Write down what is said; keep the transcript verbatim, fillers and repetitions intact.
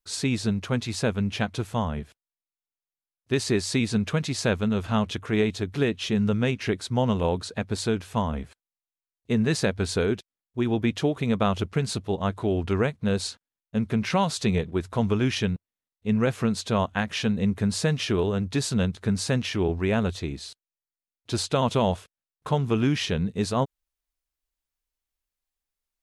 Season twenty-seven, Chapter five. This is Season twenty-seven of How to Create a Glitch in the Matrix Monologues, Episode five. In this episode, we will be talking about a principle I call directness, and contrasting it with convolution, in reference to our action in consensual and dissonant consensual realities. To start off, convolution is